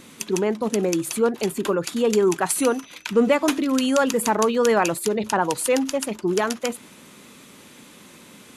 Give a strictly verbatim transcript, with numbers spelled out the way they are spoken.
instrumentos de medición en psicología y educación, donde ha contribuido al desarrollo de evaluaciones para docentes, estudiantes,